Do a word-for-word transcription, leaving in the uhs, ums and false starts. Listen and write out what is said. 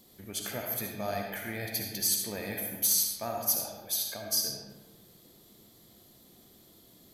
It was crafted by Creative Display from Sparta, Wisconsin.